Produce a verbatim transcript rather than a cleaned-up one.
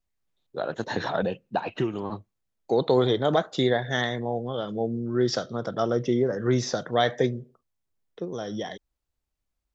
gọi là có thể gọi là đại cương luôn không? Của tôi thì nó bắt chia ra hai môn, đó là môn Research Methodology với lại Research Writing, tức là dạy